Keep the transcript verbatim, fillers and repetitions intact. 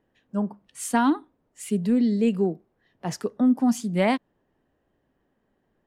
Donc ça, c'est de l'ego. Parce qu'on considère